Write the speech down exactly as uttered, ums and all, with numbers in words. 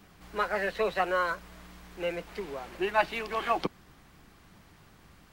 Maka susah na memetua. Di masih udah